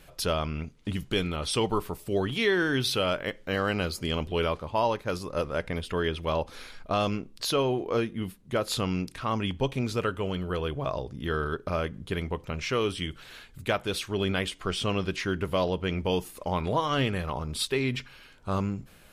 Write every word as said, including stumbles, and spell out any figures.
Um, you've been uh, sober for four years. Uh, Aaron, as the unemployed alcoholic, has uh, that kind of story as well. Um, so uh, you've got some comedy bookings that are going really well. You're uh, getting booked on shows. You, you've got this really nice persona that you're developing both online and on stage. Um,